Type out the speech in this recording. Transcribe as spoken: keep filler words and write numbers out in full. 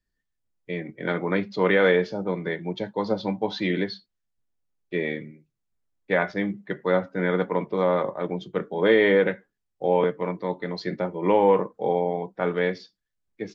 en, en alguna historia de esas donde muchas cosas son posibles que, que hacen que puedas tener de pronto a- algún superpoder o de pronto que no sientas dolor o tal vez que